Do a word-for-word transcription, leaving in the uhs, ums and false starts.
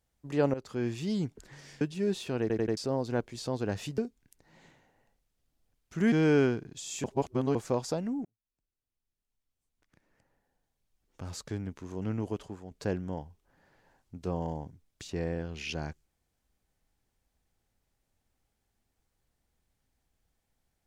établir notre vie de Dieu sur l'excellence de la puissance de la fide, plus que sur notre force à nous. Parce que nous pouvons, nous nous retrouvons tellement dans Pierre, Jacques,